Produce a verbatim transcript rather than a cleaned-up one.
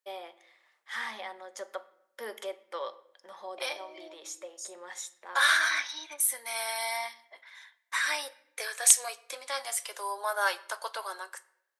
で、はい、あのちょっとプーケットの方でのんびりしていきました。ああ、いいですね。タイって私も行ってみたいんですけど、まだ行ったことがなく